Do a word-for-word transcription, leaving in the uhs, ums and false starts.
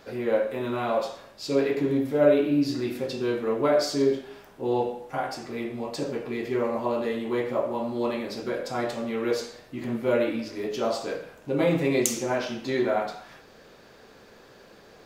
here in and out, so it could be very easily fitted over a wetsuit, or practically, more typically, if you're on a holiday and you wake up one morning, it's a bit tight on your wrist, you can very easily adjust it. The main thing is you can actually do that